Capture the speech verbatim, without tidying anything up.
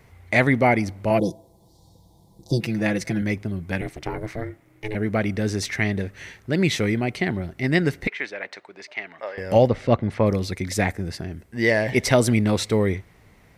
everybody's bought it thinking that it's going to make them a better photographer. And everybody does this trend of, let me show you my camera. And then the pictures that I took with this camera, oh, yeah. all the fucking photos look exactly the same. Yeah. It tells me no story.